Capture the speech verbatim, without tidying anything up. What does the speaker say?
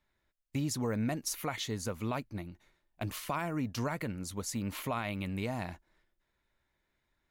These were immense flashes of lightning, and fiery dragons were seen flying in the air.